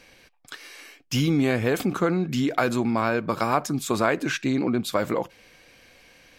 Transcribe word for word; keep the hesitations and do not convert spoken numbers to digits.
die mir helfen können, die also mal beratend zur Seite stehen und im Zweifel auch